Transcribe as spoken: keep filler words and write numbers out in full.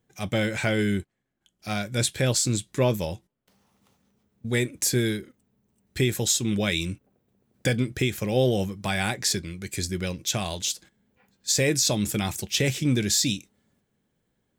about how uh, this person's brother went to pay for some wine, didn't pay for all of it by accident because they weren't charged, said something after checking the receipt,